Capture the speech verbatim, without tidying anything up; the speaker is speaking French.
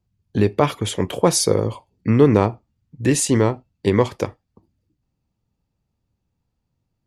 Les parques sont trois sœurs, Nona, Decima et Morta.